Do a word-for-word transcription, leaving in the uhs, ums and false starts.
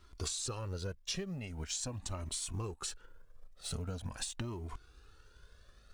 The sun is a chimney which sometimes smokes. So does my stove.